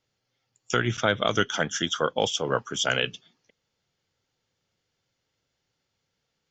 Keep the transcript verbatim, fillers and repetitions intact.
Thirty-five other countries were also represented.